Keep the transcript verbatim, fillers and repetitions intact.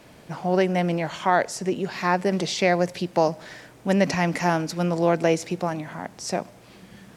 and holding them in your heart so that you have them to share with people when the time comes, when the Lord lays people on your heart. So